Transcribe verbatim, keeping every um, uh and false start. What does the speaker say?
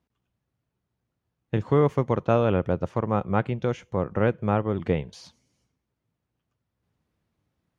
El juego fue portado a la plataforma Macintosh por Red Marble Games.